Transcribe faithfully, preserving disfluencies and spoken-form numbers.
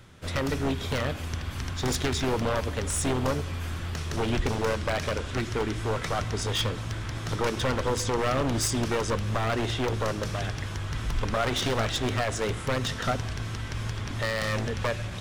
ten degree cant, so this gives you a more of a concealment where you can wear it back at a three thirty-four o'clock position. I'll go ahead and turn the holster around. You see there's a body shield on the back. The body shield actually has a French cut, and that